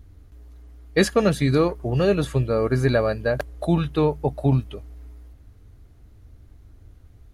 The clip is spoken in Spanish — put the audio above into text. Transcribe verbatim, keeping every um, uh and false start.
Es conocido uno de los fundadores de la banda Culto Oculto.